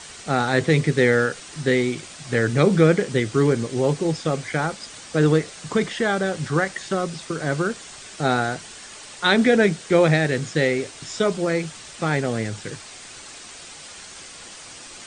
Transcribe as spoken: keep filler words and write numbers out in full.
Uh, I think they're they they're no good. They ruin local sub shops. By the way, quick shout out, Drek Subs Forever. Uh, I'm gonna go ahead and say Subway, final answer.